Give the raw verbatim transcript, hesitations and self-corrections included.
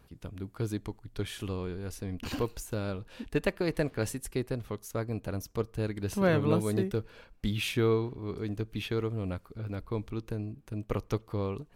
tam důkazy, pokud to šlo, já jsem jim to popsal. To je takový ten klasický ten Volkswagen Transporter, kde se rovnou oni to píšou, oni to píšou rovnou na, na komplu, ten, ten protokol.